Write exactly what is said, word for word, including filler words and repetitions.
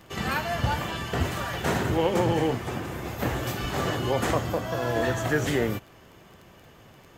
Whoa. Whoa, it's dizzying.